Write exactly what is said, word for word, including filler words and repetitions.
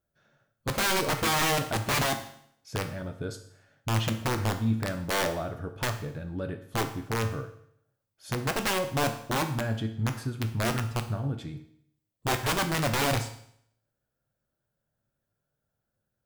Okay, okay, I get it, said Amethyst, when she pulled her V FAM ball out of her pocket and let it float before her. So what about what old magic mixes with modern technology? Like how did one of those...